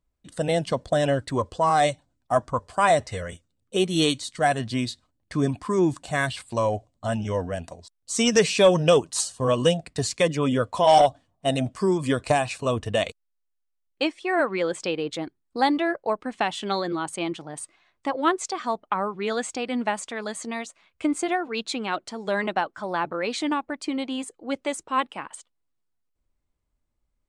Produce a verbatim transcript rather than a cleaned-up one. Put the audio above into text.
financial planner to apply our proprietary eighty-eight strategies to improve cash flow on your rentals. See the show notes for a link to schedule your call and improve your cash flow today. If you're a real estate agent, lender, or professional in Los Angeles that wants to help our real estate investor listeners, consider reaching out to learn about collaboration opportunities with this podcast.